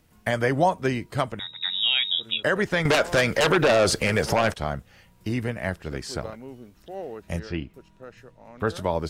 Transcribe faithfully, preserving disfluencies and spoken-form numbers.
And they want the company, everything that thing ever does in its lifetime, even after they sell it. And see, first of all, this